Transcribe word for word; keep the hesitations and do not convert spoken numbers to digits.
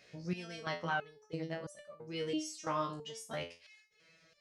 really like loud and clear. That was like a really strong, just like